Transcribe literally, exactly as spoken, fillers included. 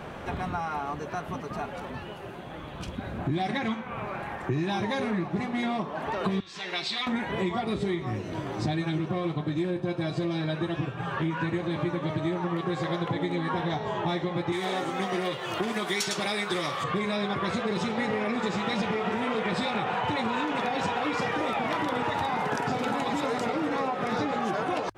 Acá en la, donde está el photochat. Largaron, largaron el premio consagración Edgardo Swing. Salen agrupados los competidores, trata de hacer la delantera por interior del pista. Competidor número tres sacando pequeña ventaja al competidor número uno que dice para adentro. En la demarcación de los cien metros, la lucha es intensa por la primera ubicación. tres de uno, cabeza a cabeza, tres, con amplia ventaja.